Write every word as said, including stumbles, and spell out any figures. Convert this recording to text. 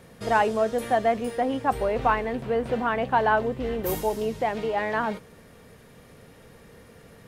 राई मूजिब सदर जी सही खां पोइ फाइनेंस बिल सुभाणे खां लागू थी वेंदो। क़ौमी असेंबली अरिड़हं